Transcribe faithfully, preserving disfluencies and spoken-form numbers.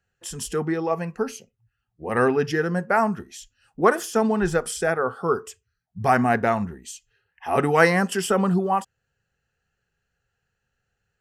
and still be a loving person? What are legitimate boundaries? What if someone is upset or hurt by my boundaries? How do I answer someone who wants